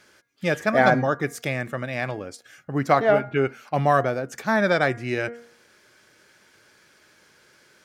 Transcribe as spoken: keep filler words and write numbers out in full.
Yeah, it's kind of and, like a market scan from an analyst. Or we talked yeah. to, to Amar about that. It's kind of that idea.